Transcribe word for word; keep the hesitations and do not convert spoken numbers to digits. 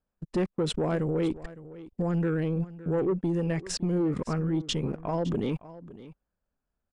Dick was wide awake, wondering what would be the next move on reaching Albany.